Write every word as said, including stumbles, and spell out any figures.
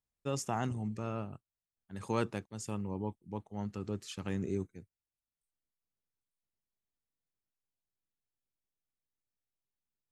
يا اسطى عنهم بقى، يعني اخواتك مثلا واباك واباك ومامتك دلوقتي شغالين ايه وكده؟